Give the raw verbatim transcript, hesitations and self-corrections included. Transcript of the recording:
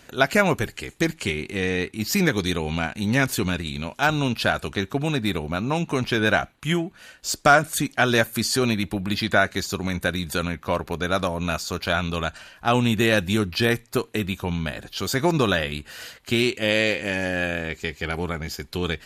La chiamo perché? Perché eh, il sindaco di Roma, Ignazio Marino, ha annunciato che il Comune di Roma non concederà più spazi alle affissioni di pubblicità che strumentalizzano il corpo della donna, associandola a un'idea di oggetto e di commercio. Secondo lei, che, è, eh, che, che lavora nel settore